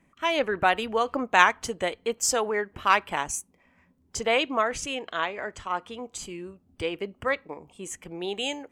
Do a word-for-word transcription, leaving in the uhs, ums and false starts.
Hi, everybody. Welcome back to the It's So Weird podcast. Today, Marcy and I are talking to David Britton. He's a comedian